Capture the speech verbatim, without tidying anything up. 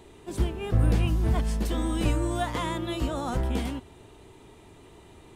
We bring to you and your kin.